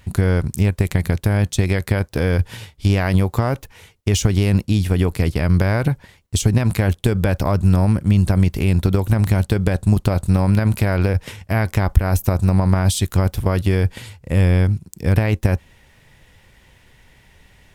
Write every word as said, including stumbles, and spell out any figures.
értékeket, tehetségeket, hiányokat, és hogy én így vagyok egy ember, és hogy nem kell többet adnom, mint amit én tudok, nem kell többet mutatnom, nem kell elkápráztatnom a másikat, vagy rejtett